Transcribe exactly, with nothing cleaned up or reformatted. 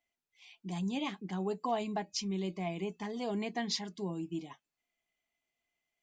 Gainera, gaueko hainbat tximeleta ere talde honetan sartu ohi dira.